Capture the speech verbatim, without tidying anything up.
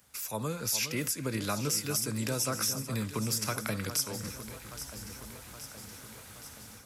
Fromme ist stets über die Landesliste Niedersachsen in den Bundestag eingezogen.